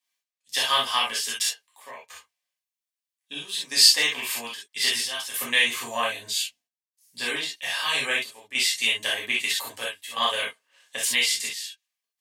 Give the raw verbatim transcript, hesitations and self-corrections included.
It's a hand-harvested crop. Losing this staple food is a disaster for native Hawaiians. There is a high rate of obesity and diabetes compared to other ethnicities.